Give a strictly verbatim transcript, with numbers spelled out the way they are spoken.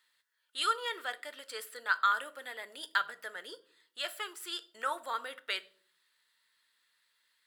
Union వర్కర్లు చేస్తున్న ఆరోపణలన్నీ అబద్ధమని ఎఫ్ఎంసీ నో వామెడ్ పేర్కొంది.